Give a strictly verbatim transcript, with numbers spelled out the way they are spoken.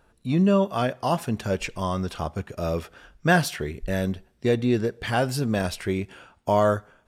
You know, I often touch on the topic of mastery and the idea that paths of mastery are